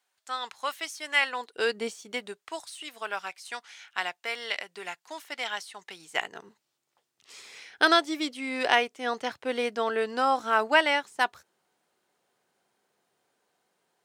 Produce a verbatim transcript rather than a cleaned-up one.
Certains professionnels ont, eux, décidé de poursuivre leur action à l'appel de la Confédération paysanne. Un individu a été interpellé dans le nord à Wallers après